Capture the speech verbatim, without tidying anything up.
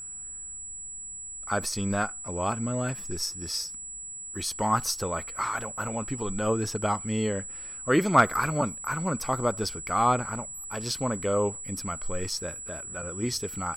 I've seen that a lot in my life. This this response to like, oh, I don't I don't want people to know this about me, or or even like I don't want I don't want to talk about this with God. I don't I just want to go into my place that that that at least if not